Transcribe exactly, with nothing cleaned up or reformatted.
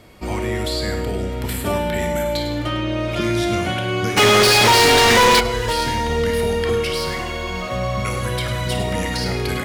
Audio sample before payment. Please note that you must listen to the entire sample before purchasing. No returns will be accepted.